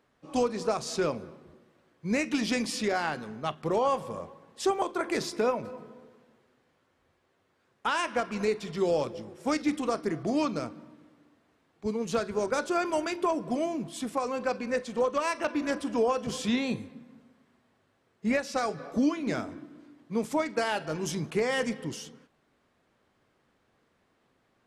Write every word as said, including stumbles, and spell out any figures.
Autores da ação negligenciaram na prova, isso é uma outra questão. Há gabinete de ódio. Foi dito na tribuna, por um dos advogados, em momento algum se falou em gabinete do ódio. Há gabinete do ódio, sim. E essa alcunha não foi dada nos inquéritos,